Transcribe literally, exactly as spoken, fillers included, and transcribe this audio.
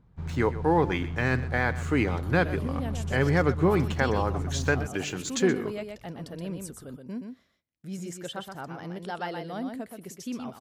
appear early and ad-free on Nebula, and we have a growing catalog of extended editions too. Ein Unternehmen zu gründen, wie sie es geschafft haben, ein mittlerweile neunköpfiges Team aufzubauen.